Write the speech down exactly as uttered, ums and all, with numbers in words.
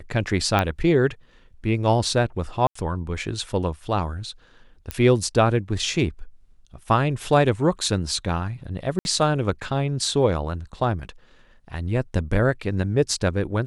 The countryside appeared, being all set with hawthorn bushes full of flowers, the fields dotted with sheep, a fine flight of rooks in the sky, and every sign of a kind soil and climate, and yet the barrack in the midst of it went